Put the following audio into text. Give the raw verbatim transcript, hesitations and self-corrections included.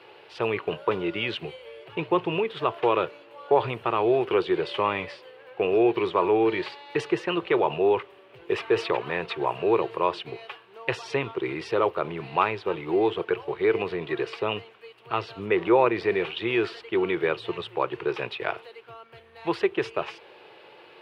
e companheirismo, enquanto muitos lá fora correm para outras direções, com outros valores, esquecendo que o amor, especialmente o amor ao próximo, é sempre e será o caminho mais valioso a percorrermos em direção às melhores energias que o universo nos pode presentear. Você que está